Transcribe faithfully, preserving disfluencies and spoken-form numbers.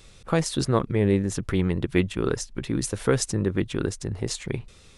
Christ was not merely the supreme individualist, but he was the first individualist in history.